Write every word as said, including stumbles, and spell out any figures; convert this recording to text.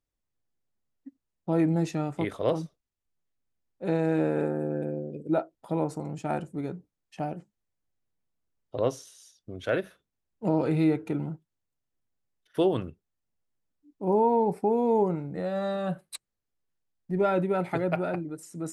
طيب ماشي ايه هفكر حاضر. خلاص. أه... لا خلاص انا مش عارف بجد، مش عارف. خلاص مش عارف. اه ايه هي الكلمة؟ فون. اوه فون، ياه. دي بقى دي بقى الحاجات بقى اللي بس بس